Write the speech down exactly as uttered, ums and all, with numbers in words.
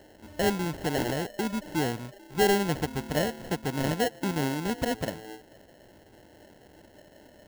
Алиса Ляля Edizioni, zero uno sette tre sette nove uno uno tre tre.